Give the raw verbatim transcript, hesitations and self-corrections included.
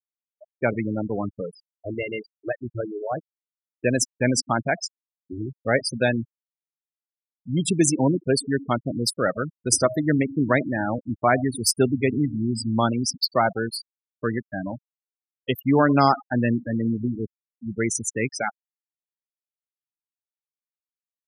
got to be your number one first. And then it's let me tell you why. Then it's then it's context, mm-hmm. right? So then YouTube is the only place where your content lives forever. The stuff that you're making right now in five years will still be getting you views, money, subscribers for your channel. If you are not, and then and then you, you raise the stakes.